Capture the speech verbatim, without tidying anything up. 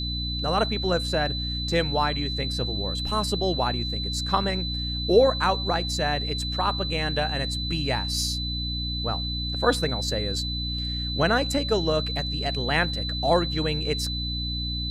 Now, a lot of people have said, Tim, why do you think civil war is possible? Why do you think it's coming? Or outright said it's propaganda and it's B S. Well, the first thing I'll say is, when I take a look at The Atlantic arguing it's